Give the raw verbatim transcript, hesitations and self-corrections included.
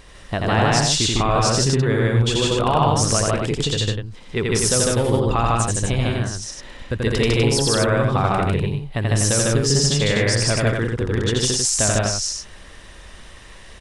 At last she paused into the room, which looked almost like a kitchen. It was so full of pots and pans, but the tables were of mahogany, and the sofas and chairs covered with the richest stuffs.